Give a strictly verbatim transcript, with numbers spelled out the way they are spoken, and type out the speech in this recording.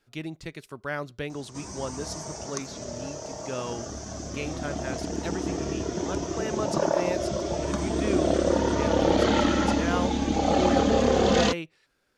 getting tickets for Browns-Bengals week one, this is the place you need to go. Game Time has everything you need. You don't have to plan months in advance, but if you do, get those tickets now or today.